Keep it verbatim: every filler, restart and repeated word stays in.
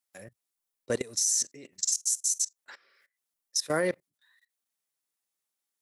Okay, but it was it's it's very